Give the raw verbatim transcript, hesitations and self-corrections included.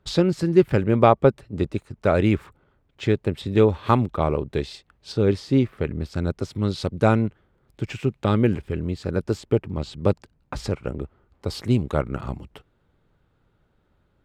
سن سٕنٛدِ فِلمہِ باپتھ دِتِکھ تعریف چھِ تٔمۍ سٕنٛدٮ۪و ہم کالَو دٔسۍ سٲرسی فِلمی صنعتس منٛز سپدان تہٕ چھُ سُہ تامِل فِلمی صنعتس پٮ۪ٹھ مثبت اثر رنگہِ تسلیم کرنہٕ آمُت۔